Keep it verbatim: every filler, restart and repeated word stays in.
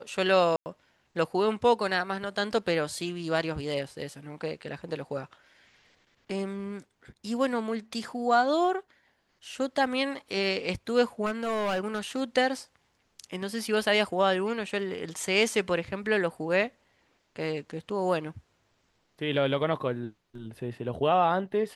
yo lo, lo jugué un poco, nada más, no tanto, pero sí vi varios videos de eso, ¿no? Que, que la gente lo juega. Em, y bueno, multijugador, yo también eh, estuve jugando algunos shooters. Eh, no sé si vos habías jugado alguno, yo el, el C S, por ejemplo, lo jugué, que, que estuvo bueno. Sí, lo, lo conozco, el, el- se, se lo jugaba antes